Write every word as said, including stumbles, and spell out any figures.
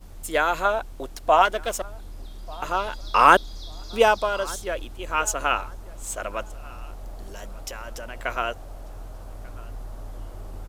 अस्याः उत्पादकसंस्थायाः आत्मव्यापारस्य इतिहासः सर्वथा लज्जाजनकः।